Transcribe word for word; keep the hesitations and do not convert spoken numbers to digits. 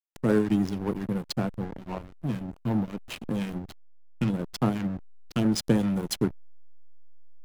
priorities of what you're going to tackle are and how much, and kind of that time time span that's